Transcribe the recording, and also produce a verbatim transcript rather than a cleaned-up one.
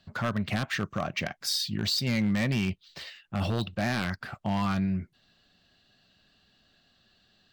carbon capture projects. You're seeing many uh, hold back on